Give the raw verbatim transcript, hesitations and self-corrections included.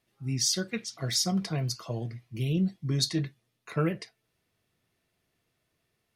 These circuits are sometimes called gain-boosted current.